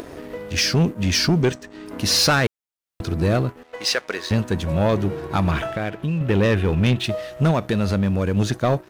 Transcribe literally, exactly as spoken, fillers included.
de Schubert, que sai dentro dela e se apresenta de modo a marcar indelevelmente não apenas a memória musical,